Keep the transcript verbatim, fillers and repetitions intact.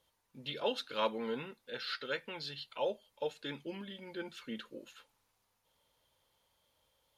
Die Ausgrabungen erstrecken sich auch auf den umliegenden Friedhof.